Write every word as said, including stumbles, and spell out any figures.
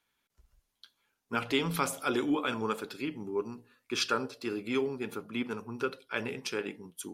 Nachdem fast alle Ureinwohner vertrieben wurden, gestand die Regierung den verbliebenen hundert eine Entschädigung zu.